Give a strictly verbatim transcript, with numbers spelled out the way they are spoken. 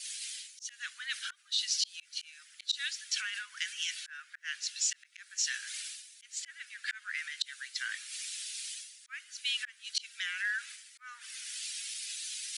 so that when it publishes to YouTube, it shows the title and the info for that specific episode, instead of your cover image every time. Why does being on YouTube matter? Well,